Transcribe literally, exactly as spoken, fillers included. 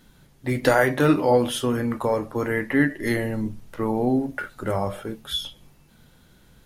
The title also incorporated improved graphics.